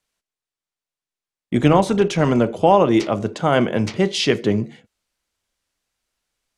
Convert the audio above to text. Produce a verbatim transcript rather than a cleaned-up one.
You can also determine the quality of the time and pitch shifting